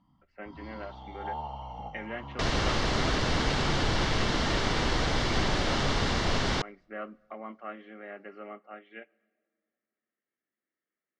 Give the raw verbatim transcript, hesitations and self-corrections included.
Sence ne dersin böyle evden çalışan hangisi veya avantajlı veya dezavantajlı?